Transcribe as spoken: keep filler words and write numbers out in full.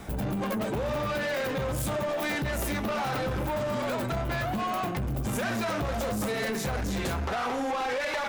Oi, eu sou e nesse bar eu vou, eu também vou. Seja noite ou seja dia, pra rua e a